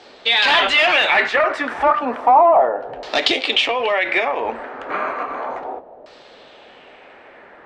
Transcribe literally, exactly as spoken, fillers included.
Yeah. God damn it! I jumped too fucking far. I can't control where I go.